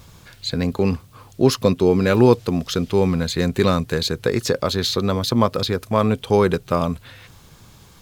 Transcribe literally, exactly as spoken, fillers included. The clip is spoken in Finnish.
se niin kuin uskon tuominen ja luottamuksen tuominen siihen tilanteeseen, että itse asiassa nämä samat asiat vaan nyt hoidetaan